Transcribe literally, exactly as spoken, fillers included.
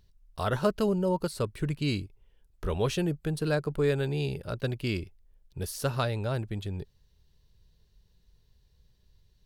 అర్హత ఉన్న ఒక సభ్యుడికి ప్రమోషన్ ఇప్పించలేకపోయానని అతనికి నిస్సహాయంగా అనిపించింది.